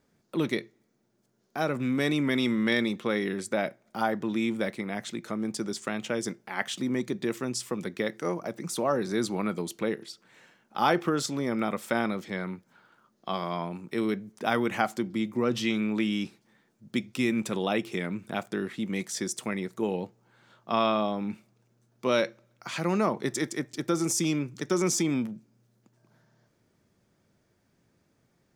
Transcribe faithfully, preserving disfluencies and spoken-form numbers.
Look at out of many, many, many players that I believe that can actually come into this franchise and actually make a difference from the get-go, I think Suarez is one of those players. I personally am not a fan of him. Um, it would I would have to begrudgingly begin to like him after he makes his twentieth goal. Um, but I don't know. It it it it doesn't seem it doesn't seem